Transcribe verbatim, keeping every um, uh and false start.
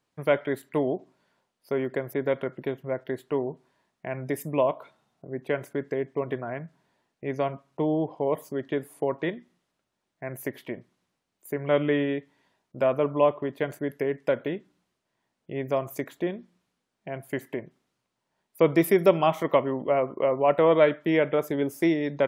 factor is two, so you can see that replication factor is two, and this block which ends with eight twenty-nine is on two hosts, which is fourteen and sixteen. Similarly, the other block which ends with eight thirty is on sixteen and fifteen. So this is the master copy. Uh, uh, whatever I P address you will see, that